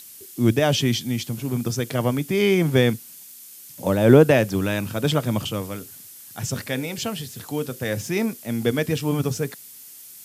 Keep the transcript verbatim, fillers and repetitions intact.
הוא יודע שנשתמשו במטוסי קרב אמיתיים, ואולי הוא לא יודע את זה, אולי אני מחדש לכם עכשיו, אבל השחקנים שם ששיחקו את הטייסים, הם באמת ישבו במטוסי קרב.